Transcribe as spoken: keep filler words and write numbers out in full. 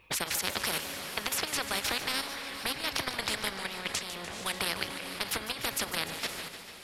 So I say, okay, in this phase of life right now, maybe I can only do my morning routine one day a week. And for me, that's a win.